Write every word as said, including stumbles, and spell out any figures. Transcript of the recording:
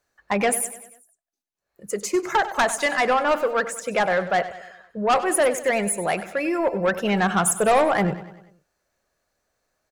I guess it's a two-part question. I don't know if it works together, but what was that experience like for you working in a hospital? And